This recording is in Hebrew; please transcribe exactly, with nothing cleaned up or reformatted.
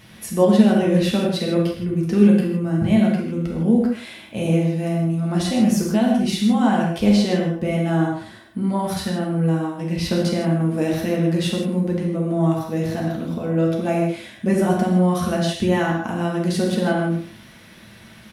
צבור של הרגשות שלא קיבלו ביטוי, לא קיבלו מענה, לא קיבלו פירוק, ואני ממש מסוגלת לשמוע על הקשר בין המוח שלנו לרגשות שלנו, ואיך רגשות מעובדים במוח, ואיך אנחנו יכולות אולי בעזרת המוח להשפיע על הרגשות שלנו.